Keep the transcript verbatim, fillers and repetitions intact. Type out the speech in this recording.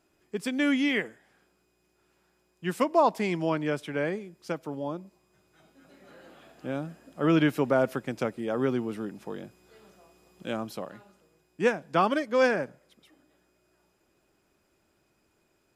It's a new year. Your football team won yesterday, except for one. Yeah, I really do feel bad for Kentucky. I really was rooting for you. Yeah, I'm sorry. Yeah, Dominic, go ahead.